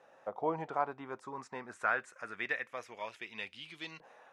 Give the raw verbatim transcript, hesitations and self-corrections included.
Kohlenhydrate, die wir zu uns nehmen, ist Salz, also weder etwas, woraus wir Energie gewinnen,